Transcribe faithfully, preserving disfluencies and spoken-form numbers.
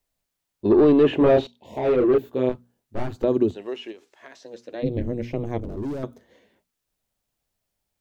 L'ui Nishmas Chaya Rivka Bas David, whose anniversary of passing us today. May her neshama have an aliyah.